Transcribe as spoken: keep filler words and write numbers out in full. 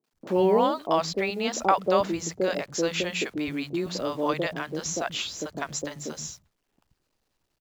Prolonged or strenuous outdoor physical exertion should be reduced or avoided under such circumstances.